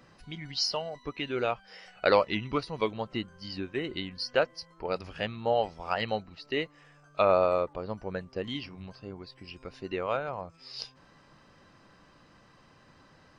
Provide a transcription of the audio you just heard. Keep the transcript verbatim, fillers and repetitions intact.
mille huit cents Poké Dollars. Alors, et une boisson va augmenter dix E V et une stat pour être vraiment, vraiment boosté. Euh, par exemple, pour Mentally, je vais vous montrer où est-ce que j'ai pas fait d'erreur.